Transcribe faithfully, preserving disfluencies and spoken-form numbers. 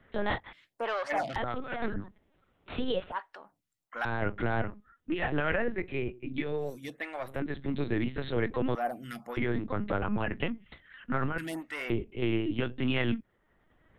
Pero, o sea, sí, exacto. Claro, claro. Mira, la verdad es de que yo, yo tengo bastantes puntos de vista sobre cómo dar un apoyo en cuanto a la muerte. Normalmente eh, yo tenía el